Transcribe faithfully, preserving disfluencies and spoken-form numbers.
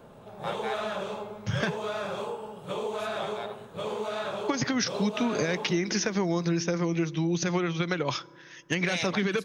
A coisa que eu escuto é que entre Seven Wonders e Seven Wonders do Seven Wonders do é melhor. E é engraçado é, que ele veio